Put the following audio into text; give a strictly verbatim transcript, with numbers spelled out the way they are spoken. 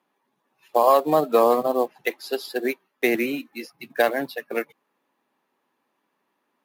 Former Governor of Texas Rick Perry is the current Secretary.